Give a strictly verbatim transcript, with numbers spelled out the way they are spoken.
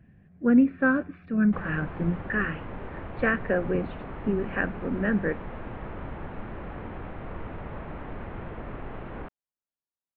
When he saw the storm clouds in the sky, Jaka wished he would have remembered